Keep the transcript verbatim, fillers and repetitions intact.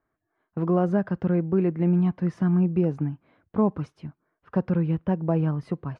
В глаза, которые были для меня той самой бездной, пропастью, в которую я так боялась упасть.